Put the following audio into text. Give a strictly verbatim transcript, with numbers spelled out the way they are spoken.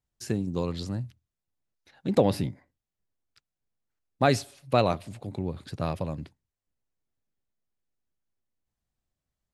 cem dólares, né? Então, assim, mas vai lá, conclua o que você tava falando.